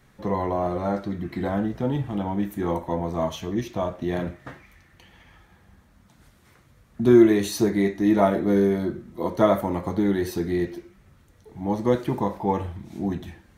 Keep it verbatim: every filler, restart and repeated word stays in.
Kontrollal el tudjuk irányítani, hanem a Wi-Fi alkalmazással is, tehát ilyen dőlésszögét, irány, a telefonnak a dőlésszögét mozgatjuk, akkor úgy